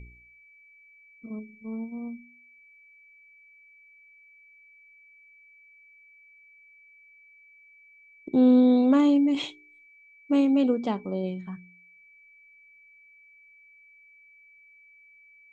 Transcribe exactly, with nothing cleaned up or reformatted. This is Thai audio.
อ๋ออืมไม่ไม่ไม่ไม่รู้จักเลยค่ะ